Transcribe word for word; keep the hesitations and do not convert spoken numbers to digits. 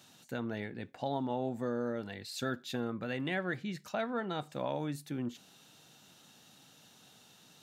them. They they pull him over and they search him, but they never. He's clever enough to always to ensure